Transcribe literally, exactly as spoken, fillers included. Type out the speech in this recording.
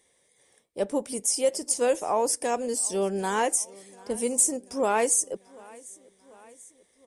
Er publizierte zwölf Ausgaben des Journals der Vincent Price Appreciation.